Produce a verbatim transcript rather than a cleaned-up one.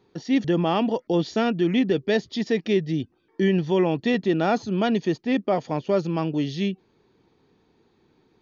de membres au sein de l'U D P S Tshisekedi. Une volonté tenace manifestée par Françoise Mangouji.